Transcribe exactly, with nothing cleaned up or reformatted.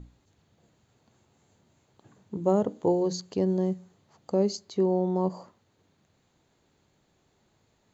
барбоскины в костюмах